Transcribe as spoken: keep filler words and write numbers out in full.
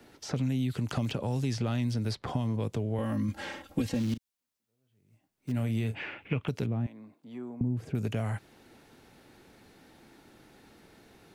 suddenly you can come to all these lines in this poem about the worm within you. You know, you look at the line, you move through the dark.